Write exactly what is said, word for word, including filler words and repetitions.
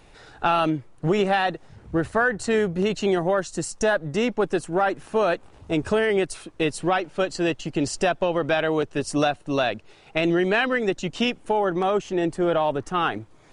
Um, we had referred to teaching your horse to step deep with its right foot and clearing its, its right foot so that you can step over better with its left leg. And remembering that you keep forward motion into it all the time.